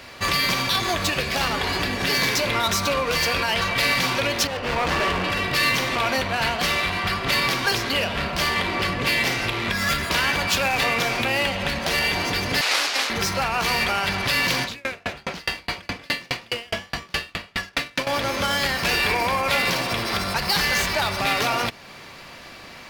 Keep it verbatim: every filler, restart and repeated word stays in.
I want you to come listen to my story tonight. Let me tell you one thing, honey, darling. Listen here. I'm a traveling man. To start on my journey. Yeah. Going to Miami, Florida. I got to stop by around.